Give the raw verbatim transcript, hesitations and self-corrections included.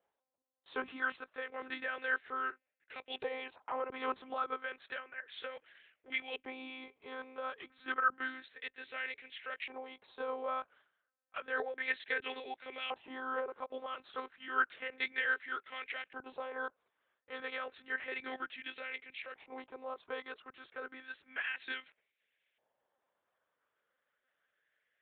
So here's the thing, I'm going to be down there for a couple days. I want to be doing some live events down there. So we will be in the exhibitor booth at Design and Construction Week. So uh, there will be a schedule that will come out here in a couple months. So if you're attending there, if you're a contractor, designer, anything else, and you're heading over to Design and Construction Week in Las Vegas, which is going to be this massive